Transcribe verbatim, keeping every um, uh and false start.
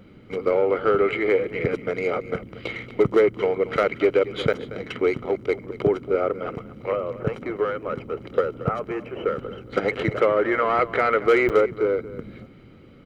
with all the hurdles you had, and you had many of them. We're grateful. We're going to try to get up and send it next week. Hope they can report it without amendment. Well, thank you very much, Mister President. I'll be at your service. Thank you, Carl. You know, I'll kind of leave it. Uh,